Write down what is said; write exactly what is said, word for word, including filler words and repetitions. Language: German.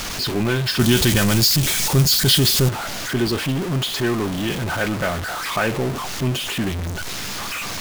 Somel studierte Germanistik, Kunstgeschichte, Philosophie und Theologie in Heidelberg, Freiburg und Tübingen.